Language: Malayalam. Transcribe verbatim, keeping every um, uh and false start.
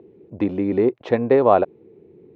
ദില്ലിയിലെ ഝണ്ടേവാല